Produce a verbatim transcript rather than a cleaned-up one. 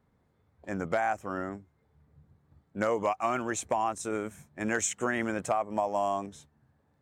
in the bathroom, no, unresponsive, and they're screaming at the top of my lungs.